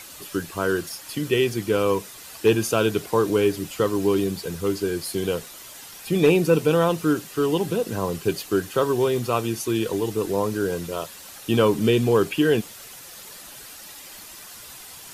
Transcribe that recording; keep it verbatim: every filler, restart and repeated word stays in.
Pittsburgh Pirates. Two days ago, they decided to part ways with Trevor Williams and Jose Osuna. Two names that have been around for, for a little bit now in Pittsburgh. Trevor Williams, obviously, a little bit longer and, uh, you know, made more appearances.